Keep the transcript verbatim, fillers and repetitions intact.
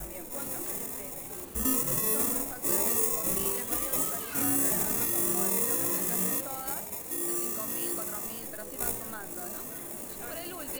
Por el último,